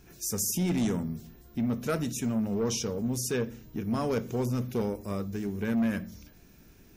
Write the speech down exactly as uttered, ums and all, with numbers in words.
sa Sirijom ima tradicionalno loše odnose, jer malo je poznato da je u vreme